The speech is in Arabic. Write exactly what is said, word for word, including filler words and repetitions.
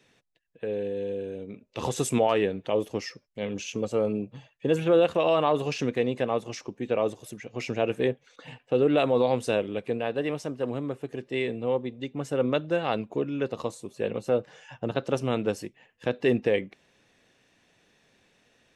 آه، تخصص معين انت عاوز تخشه، يعني مش مثلا في ناس بتبقى داخله اه انا عاوز اخش ميكانيكا، انا عاوز اخش كمبيوتر، عاوز اخش مش اخش مش عارف ايه، فدول لا موضوعهم سهل. لكن اعدادي مثلا بتبقى مهمه فكره ايه، ان هو بيديك مثلا ماده عن كل تخصص. يعني مثلا انا خدت رسم هندسي، خدت انتاج،